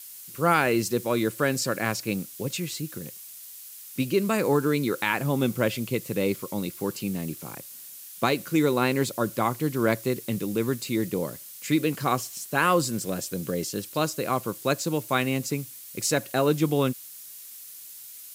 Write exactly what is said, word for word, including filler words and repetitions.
surprised if all your friends start asking, what's your secret? Begin by ordering your at-home impression kit today for only fourteen ninety-five. Bite Clear aligners are doctor-directed and delivered to your door. Treatment costs thousands less than braces, plus they offer flexible financing, accept eligible and